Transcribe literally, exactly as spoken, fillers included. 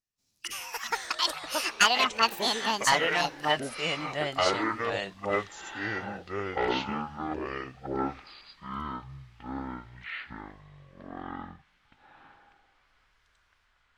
I don't know if that's the intention. I don't know if that's the intention, I don't know if that's the intention, but...